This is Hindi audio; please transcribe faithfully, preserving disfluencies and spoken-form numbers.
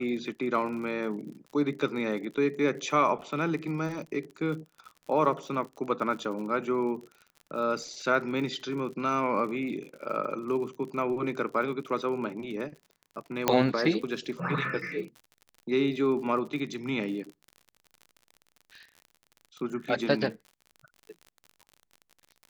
कि सिटी राउंड में कोई दिक्कत नहीं आएगी, तो एक अच्छा ऑप्शन है। लेकिन मैं एक और ऑप्शन आपको बताना चाहूँगा जो अ, शायद मेन स्ट्रीम में उतना अभी अ, लोग उसको उतना वो नहीं कर पा रहे क्योंकि थोड़ा सा वो महंगी है, अपने वो कौन प्राइस सी? को जस्टिफाई नहीं करते। यही जो मारुति की जिम्नी आई है, सुजुकी अच्छा अच्छा। जिम्नी।